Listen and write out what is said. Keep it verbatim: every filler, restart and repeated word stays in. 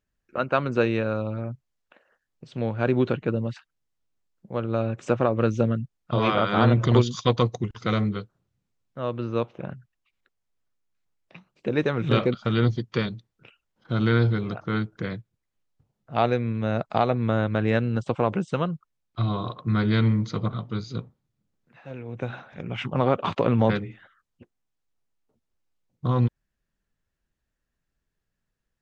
تبقى انت عامل زي آه، اسمه هاري بوتر كده مثلا، ولا تسافر عبر الزمن، او يبقى في اه، انا عالم ممكن كل. اسخطك والكلام ده. اه بالظبط يعني. انت ليه تعمل فيها لا، كده؟ خلينا في التاني. خلينا في لا. الاختيار التاني. عالم آه، عالم مليان سفر عبر الزمن. اه، مليان سفر عبر الزمن. حلو ده، حلو عشان انا غير اخطاء حلو. الماضي. اه.